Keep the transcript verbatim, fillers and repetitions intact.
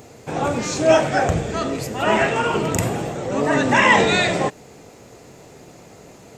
Oh shit!